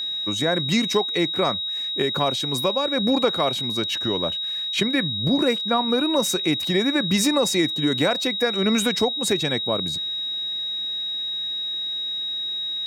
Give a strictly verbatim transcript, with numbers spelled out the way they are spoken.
Yani birçok ekran e, karşımızda var ve burada karşımıza çıkıyorlar. Şimdi bu reklamları nasıl etkiledi ve bizi nasıl etkiliyor? Gerçekten önümüzde çok mu seçenek var bizim?